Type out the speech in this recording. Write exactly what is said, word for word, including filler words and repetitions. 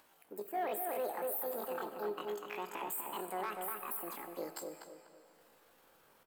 The core is free of significant impact craters and lacks a central peak.